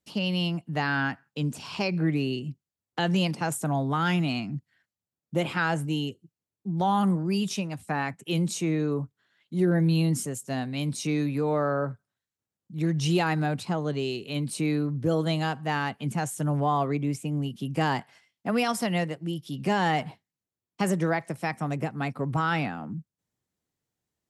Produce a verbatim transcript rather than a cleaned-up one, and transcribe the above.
maintaining that integrity of the intestinal lining that has the long-reaching effect into your immune system, into your, your G I motility, into building up that intestinal wall, reducing leaky gut. And we also know that leaky gut has a direct effect on the gut microbiome.